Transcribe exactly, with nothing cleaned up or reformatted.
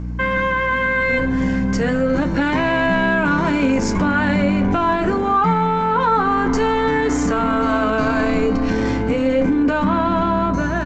Till a pair I spied by the waterside in the